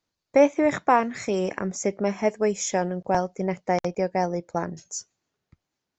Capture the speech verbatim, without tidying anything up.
Beth yw eich barn chi am sut mae heddweision yn gweld unedau diogelu plant?